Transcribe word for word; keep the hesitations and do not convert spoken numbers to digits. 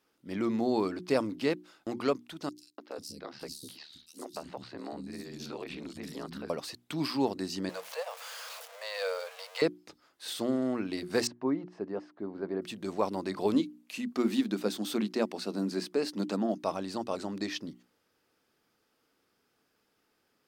Mais le mot, le terme guêpe englobe tout un tas d'insectes qui n'ont pas forcément des origines ou des liens très... Alors c'est toujours des hyménoptères, mais euh, les guêpes sont les vespoïdes, c'est-à-dire ce que vous avez l'habitude de voir dans des grenouilles, qui peuvent vivre de façon solitaire pour certaines espèces, notamment en paralysant par exemple des chenilles.